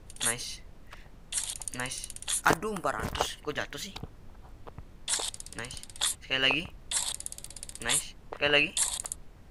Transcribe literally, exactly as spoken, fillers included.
Nice. Nice. Aduh, empat ratus. Kok jatuh sih? Nice. Sekali lagi. Nice. Sekali lagi.